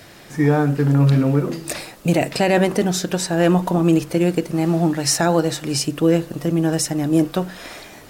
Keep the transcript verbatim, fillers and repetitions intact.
en términos de número? Mira, claramente nosotros sabemos como Ministerio que tenemos un rezago de solicitudes en términos de saneamiento